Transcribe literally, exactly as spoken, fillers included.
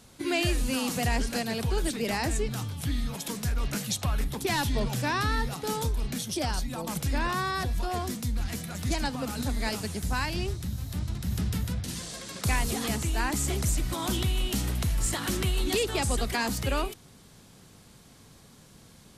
Έχουμε ήδη περάσει το ένα λεπτό, δεν πειράζει. Και από κάτω, και από κάτω. Για να δούμε πού θα βγάλει το κεφάλι. Κάνει μια στάση. Βγήκε από το κάστρο.